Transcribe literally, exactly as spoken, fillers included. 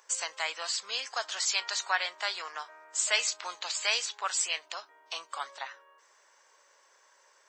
sesenta y dos mil cuatrocientos cuarenta y uno, seis punto seis por ciento, en contra.